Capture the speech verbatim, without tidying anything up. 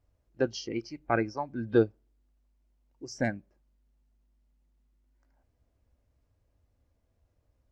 d'associative, par exemple de ou send.